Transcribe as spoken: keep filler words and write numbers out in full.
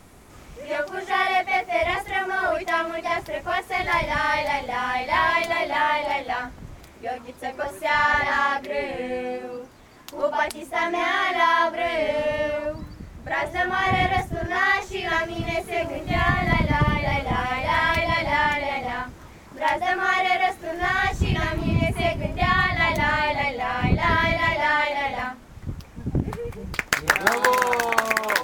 Eu cu jale pe fereastră mă uitam, uitam spre coase, la la la la la la la la la. Gheorghiță cosea la grâu, cu Batista mea la brâu. Brază mare răsturna și la mine se gândea, la la la la la la la la la. Brază mare răsturna și la mine se gândea, la la la la la la la la la. Bravo!